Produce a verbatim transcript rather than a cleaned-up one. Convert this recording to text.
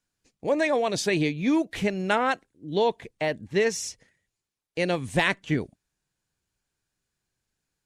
One thing I want to say here, you cannot look at this in a vacuum.